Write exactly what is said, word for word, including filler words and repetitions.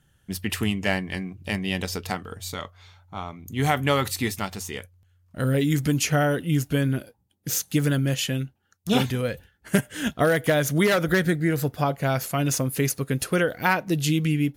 It's between then and, and the end of September. So um, you have no excuse not to see it. All right. You've been char- You've been given a mission. Go yeah. do it. All right, guys. We are the Great Big Beautiful Podcast. Find us on Facebook and Twitter at the G B B